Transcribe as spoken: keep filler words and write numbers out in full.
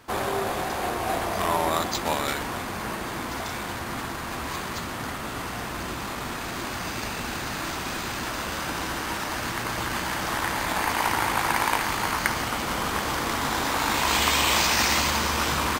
Oh, that's why.